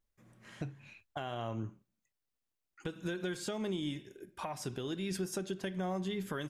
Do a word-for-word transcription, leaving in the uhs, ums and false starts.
um, but there, there's so many possibilities with such a technology. For